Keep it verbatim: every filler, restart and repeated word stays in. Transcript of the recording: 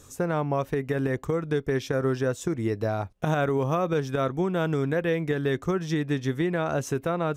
سنا مافی گل کرد پیش روژا سوریه ده. هروها بجداربونا نونرین گل کرد جید جوینا استانا